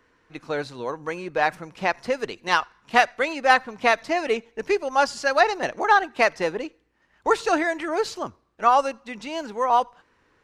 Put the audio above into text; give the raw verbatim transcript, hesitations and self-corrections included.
declares the Lord, will bring you back from captivity. Now, cap- bring you back from captivity, the people must have said, wait a minute, we're not in captivity. We're still here in Jerusalem. And all the Judeans, we're all